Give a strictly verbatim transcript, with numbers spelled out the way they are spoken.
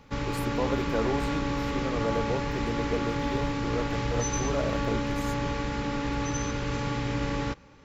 Questi poveri carusi uscivano dalle bocche delle gallerie dove la temperatura era caldissima.